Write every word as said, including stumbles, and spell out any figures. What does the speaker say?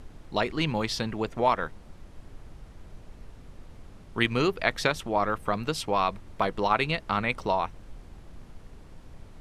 lightly moistened with water. Remove excess water from the swab by blotting it on a cloth.